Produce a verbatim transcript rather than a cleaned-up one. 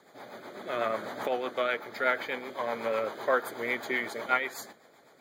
um, followed by a contraction on the parts that we need to using ice.